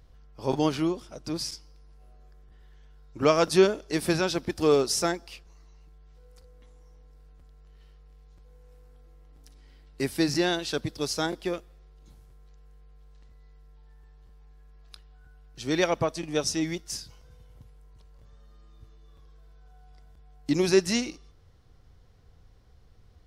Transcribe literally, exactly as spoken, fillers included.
Rebonjour à tous. Gloire à Dieu. Éphésiens chapitre cinq. Éphésiens chapitre cinq. Je vais lire à partir du verset huit. Il nous est dit,